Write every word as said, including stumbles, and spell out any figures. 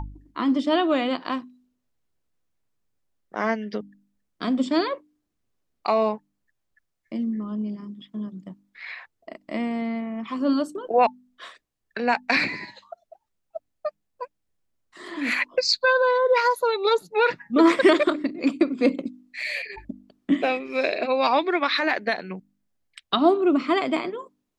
عنده شنب ولا لأ؟ عنده. عنده شنب. اه. ايه المغني اللي عنده شنب ده؟ أه حسن الأسمر. و... لا. اشمعنى يعني حسن الاسمر؟ ما أعرف. طب هو عمره ما حلق دقنه. عمره ما حلق دقنه.